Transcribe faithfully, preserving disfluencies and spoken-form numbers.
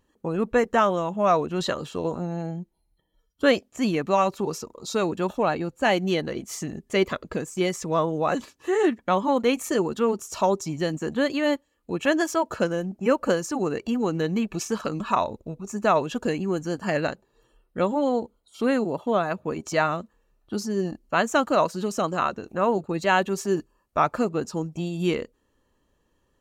我就被当了。后来我就想说嗯，所以自己也不知道要做什么，所以我就后来又再念了一次这一堂课 C S 一百一 然后那一次我就超级认真，就是因为我觉得那时候可能也有可能是我的英文能力不是很好，我不知道，我就可能英文真的太烂，然后所以我后来回家就是反正上课老师就上他的，然后我回家就是把课本从第一页